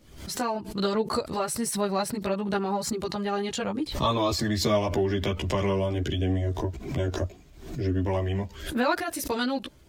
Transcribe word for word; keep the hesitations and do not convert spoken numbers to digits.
Dostal do rúk vlastne svoj vlastný produkt a mohol s ním potom ďalej niečo robiť? Áno, asi kdy sa dala použiť táto paralela, nepríde mi ako nejaká, že by bola mimo. Veľakrát si spomenul